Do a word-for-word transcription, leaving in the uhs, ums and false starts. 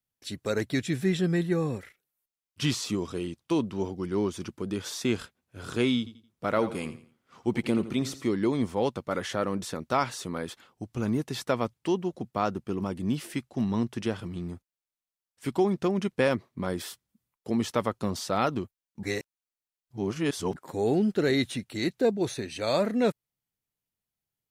para que eu te veja melhor, disse o rei, todo orgulhoso de poder ser rei para alguém. O pequeno príncipe olhou em volta para achar onde sentar-se, mas o planeta estava todo ocupado pelo magnífico manto de arminho. Ficou então de pé, mas, como estava cansado, bocejou. Contra a etiqueta bocejar na